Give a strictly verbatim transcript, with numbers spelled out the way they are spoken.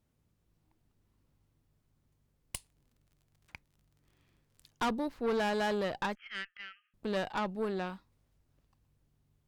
Aboƒola la le atsã ɖam kple abo la.